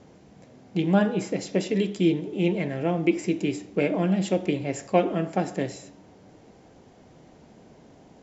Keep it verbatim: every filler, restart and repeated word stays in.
Demand is especially keen in and around big cities where online shopping has caught on fastest.